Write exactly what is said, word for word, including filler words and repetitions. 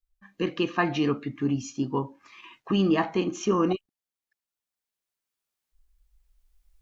perché fa il giro più turistico. Quindi attenzione.